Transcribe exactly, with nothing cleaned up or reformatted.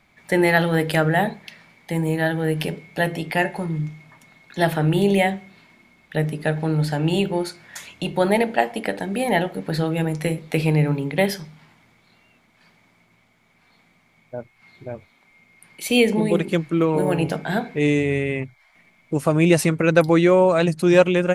tener algo de qué hablar, tener algo de qué platicar con la familia, platicar con los amigos y poner en práctica también algo que pues obviamente te genera un ingreso. Claro, claro. Sí, es Tú, por muy, muy ejemplo, bonito. Ajá. eh, ¿tu familia siempre te apoyó al estudiar letras